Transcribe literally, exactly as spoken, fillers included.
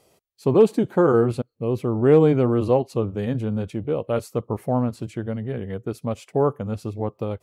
So those two curves, those are really the results of the engine that you built. That's the performance that you're going to get. You get this much torque, and this is what the